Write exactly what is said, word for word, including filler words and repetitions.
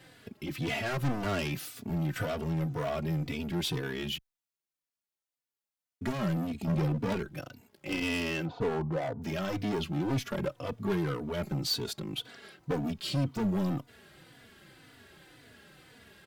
If you have a knife when you're traveling abroad in dangerous areas, gun, you can get a better gun. And so the, the idea is we always try to upgrade our weapon systems, but we keep the one